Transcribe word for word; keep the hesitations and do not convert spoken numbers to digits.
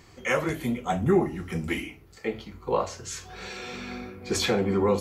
everything I knew you can be. Thank you, Colossus. Just trying to be the world's